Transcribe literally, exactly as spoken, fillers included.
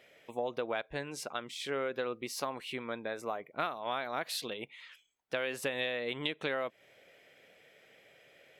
of all the weapons, I'm sure there will be some human that's like, oh, well, actually, there is a, a nuclear